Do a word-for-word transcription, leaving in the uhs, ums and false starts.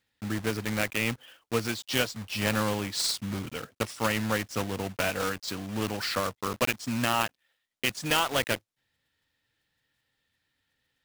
revisiting that game was it's just generally smoother. The frame rate's a little better. It's a little sharper, but it's not. It's not like a